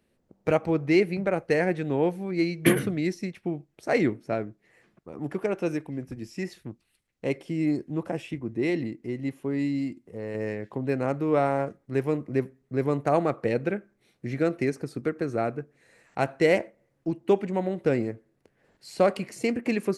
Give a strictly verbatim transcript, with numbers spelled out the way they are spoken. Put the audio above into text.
pra poder vir pra Terra de novo e aí deu sumiço e, tipo, saiu, sabe? O que eu quero trazer com o mito de Sísifo é que no castigo dele, ele foi é, condenado a levan- le- levantar uma pedra gigantesca, super pesada, até o topo de uma montanha. Só que sempre que ele fosse